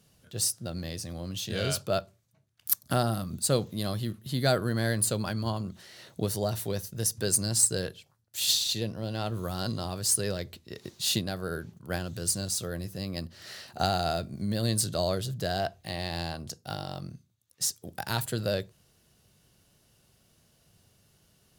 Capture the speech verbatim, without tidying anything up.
just the amazing woman she yeah. is. But um, so, you know, he, he got remarried. And so my mom was left with this business that she didn't really know how to run. Obviously, like she never ran a business or anything, and uh, millions of dollars of debt. And um, after the